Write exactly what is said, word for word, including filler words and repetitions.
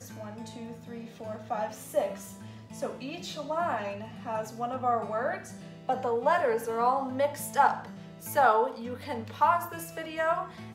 One, two, three, four, five, six. So each line has one of our words, but the letters are all mixed up. So you can pause this video